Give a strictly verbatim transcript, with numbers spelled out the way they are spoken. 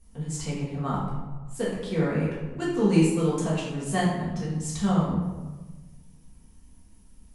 "What has taken him up?" said the curate, with the least little touch of resentment in his tone.